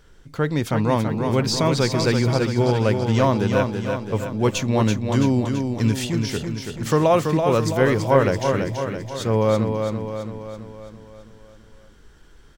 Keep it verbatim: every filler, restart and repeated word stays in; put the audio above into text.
Correct me if I'm wrong. What it sounds like is that you had to go like beyond it, of what you want to do in the future. And for a lot of people, that's very hard, actually. So, um,